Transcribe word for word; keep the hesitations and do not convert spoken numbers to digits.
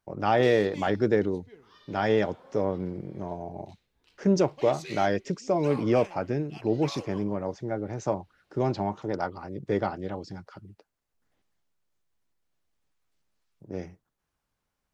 어, 나의 말 그대로 나의 어떤 어, 흔적과 나의 특성을 이어받은 로봇이 되는 거라고 생각을 해서 그건 정확하게 나가 아니, 내가 아니라고 생각합니다. 네.